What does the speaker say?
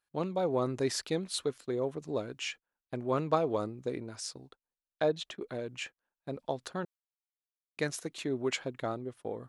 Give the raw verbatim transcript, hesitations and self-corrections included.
One by one they skimmed swiftly over the ledge, and one by one they nestled, edge to edge, and alternate against the cube which had gone before.